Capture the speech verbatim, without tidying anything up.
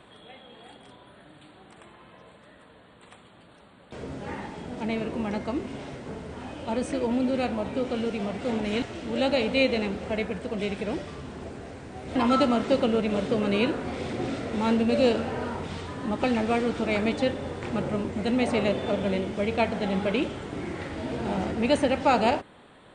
அனைவருக்கும் வணக்கம். அரசு ஓமந்தூரார் மருத்துவக் கல்லூரி மருத்துவமனையில் உலக இதய தினம் கடைபிடித்துக் கொண்டிருக்கிறோம். நமது மருத்துவக் கல்லூரி மருத்துவமனையில் மாண்புமிகு மக்கள் நல்வாழ்வுத்துறை அமைச்சர் மற்றும் முதன்மை செயலர் அவர்களின் வழிகாட்டுதலின்படி மிக சிறப்பாக